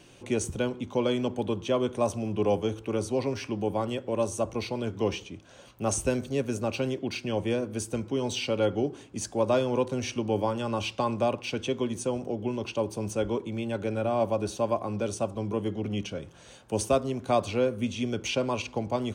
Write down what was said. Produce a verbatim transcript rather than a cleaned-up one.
orkiestrę i kolejno pododdziały klas mundurowych, które złożą ślubowanie oraz zaproszonych gości. Następnie wyznaczeni uczniowie występują z szeregu i składają rotę ślubowania na sztandar trzeciego Liceum Ogólnokształcącego imienia generała Władysława Andersa w Dąbrowie Górniczej. W ostatnim kadrze widzimy przemarsz kompanii